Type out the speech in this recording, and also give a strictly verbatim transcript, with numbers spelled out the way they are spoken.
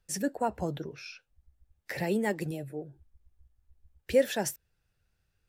Zwykła podróż. Kraina gniewu. Pierwsza